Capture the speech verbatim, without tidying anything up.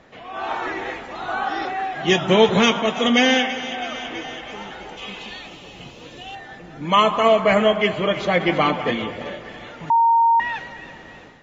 ये धोखा पत्र में माताओं बहनों की सुरक्षा की बात कही है।